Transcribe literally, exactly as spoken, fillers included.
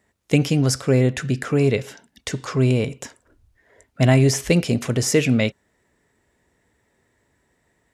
Thinking was created to be creative, to create. When I use thinking for decision making,